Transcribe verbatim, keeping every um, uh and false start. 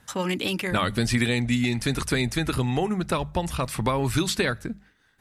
gewoon in één keer... Nou, ik wens iedereen die in twintig tweeëntwintig een monumentaal pand gaat verbouwen veel sterkte.